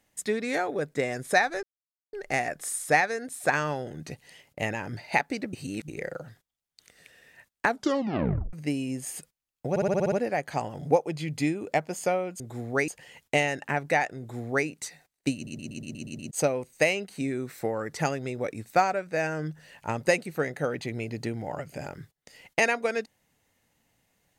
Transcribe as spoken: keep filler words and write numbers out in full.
Studio with Dan Savin at Savin Sound, and I'm happy to be here. I've done these, what, what, what did I call them? What would you do episodes? Great. And I've gotten great feedback. So thank you for telling me what you thought of them. Um, thank you for encouraging me to do more of them. And I'm going to